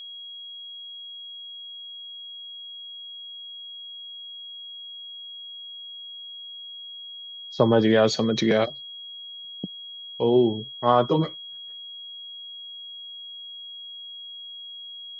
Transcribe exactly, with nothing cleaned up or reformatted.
समझ गया समझ गया। ओ हाँ तो मैं-